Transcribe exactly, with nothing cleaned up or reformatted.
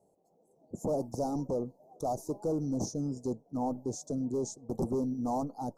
For example, classical missions did not distinguish between non-active